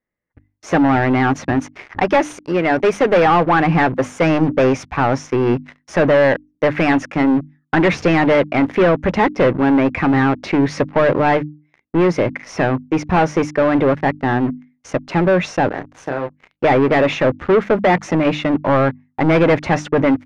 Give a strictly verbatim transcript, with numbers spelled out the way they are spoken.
similar announcements. I guess, you know, they said they all want to have the same base policy so their their fans can understand it and feel protected when they come out to support live music. So these policies go into effect on September seventh. So yeah, you got to show proof of vaccination or a negative test within